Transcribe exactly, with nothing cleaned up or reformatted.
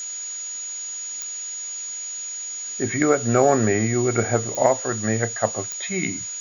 If you had known me, you would have offered me a cup of tea.